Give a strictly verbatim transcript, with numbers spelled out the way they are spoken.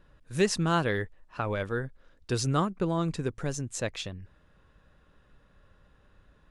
This matter, however, does not belong to the present section.